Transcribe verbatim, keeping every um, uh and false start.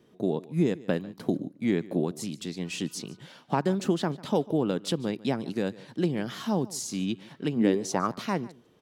国越本土越国际这件事情，华灯初上透过了这么样一个令人好奇、令人想要探